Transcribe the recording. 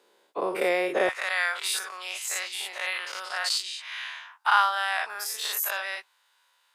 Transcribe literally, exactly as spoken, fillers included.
OK, tak teda, když to mě chceš, že tady do toho tlačíš, ale musím si představit,